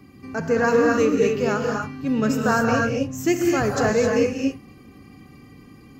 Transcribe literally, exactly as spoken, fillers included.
ਅਤੇ ਰਾਹੁਲ ਦੇਵ ਨੇ ਕਿਹਾ ਕਿ ਮਸਤਾਨੇ ਸਿੱਖ ਭਾਈਚਾਰੇ ਦੀ